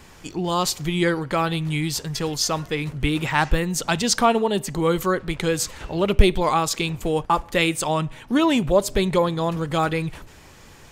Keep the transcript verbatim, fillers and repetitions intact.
last video regarding news until something big happens. I just kind of wanted to go over it because a lot of people are asking for updates on really what's been going on regarding